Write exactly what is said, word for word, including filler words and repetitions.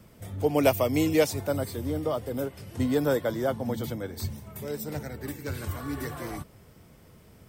cómo las familias están accediendo a tener viviendas de calidad como ellos se merecen. ¿Cuáles son las características de las familias que